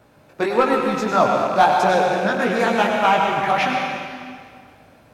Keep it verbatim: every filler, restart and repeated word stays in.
But he wanted you to know that, uh, remember he had that bad concussion?